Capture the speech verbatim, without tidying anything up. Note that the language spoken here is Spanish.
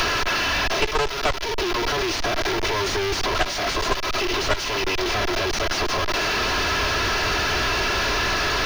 Y por otra parte, el vocalista, entonces, toca saxofón, y tu saxo le encanta el saxofón.